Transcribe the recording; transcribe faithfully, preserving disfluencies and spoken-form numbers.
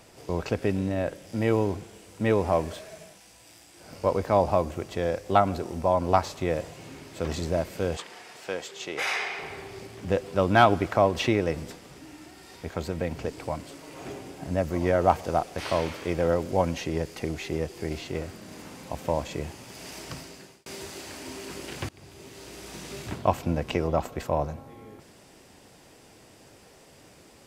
We're clipping uh, mule, mule hogs, what we call hogs, which are lambs that were born last year. So this is their first, first shear. They'll now be called shearlings because they've been clipped once. And every year after that they're called either a one shear, two shear, three shear or four shear. Often they're killed off before then.